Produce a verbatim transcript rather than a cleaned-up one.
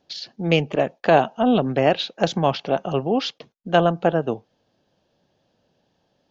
mentre que en l'anvers es mostra el bust de l'emperador.